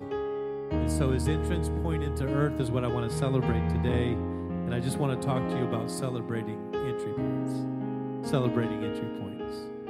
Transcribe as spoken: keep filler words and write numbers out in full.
And so his entrance point into earth is what I want to celebrate today. And I just want to talk to you about celebrating entry points. Celebrating entry points.